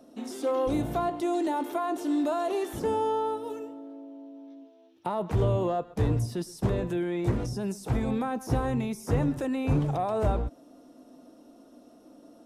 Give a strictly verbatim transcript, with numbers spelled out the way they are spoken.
So if I do not find somebody soon, I'll blow up into smithereens and spew my tiny symphony all up